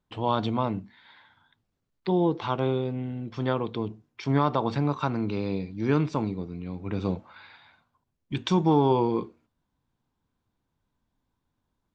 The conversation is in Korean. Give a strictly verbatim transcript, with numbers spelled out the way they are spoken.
좋아하지만 또 다른 분야로 또 중요하다고 생각하는 게 유연성이거든요. 그래서 유튜브